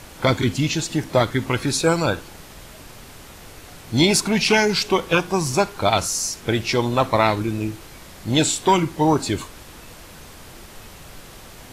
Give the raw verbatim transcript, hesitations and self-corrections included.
как этических, так и профессиональных. Не исключаю, что это заказ, причем направленный не столь против